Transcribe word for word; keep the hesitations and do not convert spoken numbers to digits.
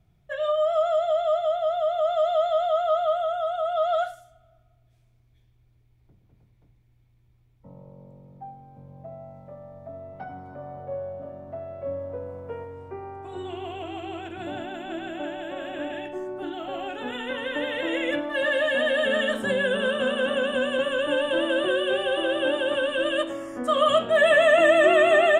Tomber